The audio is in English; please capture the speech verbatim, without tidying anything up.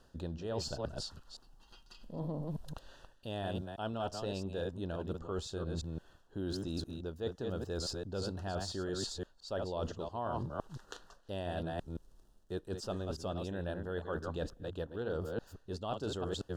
in jail sentence. Mm-hmm. And I'm not saying that, you know, the person who's the, the victim of this doesn't have serious psychological harm, and it, it's something that's on the internet and very hard to get, get rid of, is not deserving